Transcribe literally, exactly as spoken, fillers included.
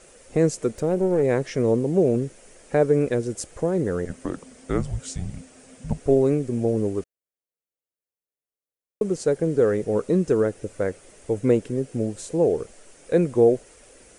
hence the tidal reaction on the moon having as its primary effect, as we've seen, the pulling the monolith. The secondary or indirect effect of making it move slower and go